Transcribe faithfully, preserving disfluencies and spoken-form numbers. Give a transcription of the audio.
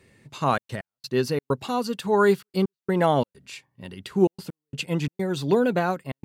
Podcast is a repository for industry knowledge and a tool through which engineers learn about and